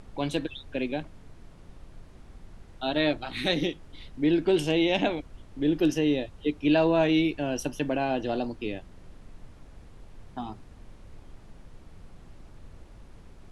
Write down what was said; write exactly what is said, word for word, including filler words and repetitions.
कौन से पे करेगा? अरे भाई, बिल्कुल सही है, बिल्कुल सही है। ये किला हुआ ही अ, सबसे बड़ा ज्वालामुखी है। हाँ।